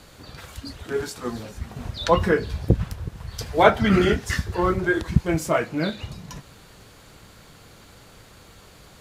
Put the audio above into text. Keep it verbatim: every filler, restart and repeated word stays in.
Very strong. Okay. What we need on the equipment side, né?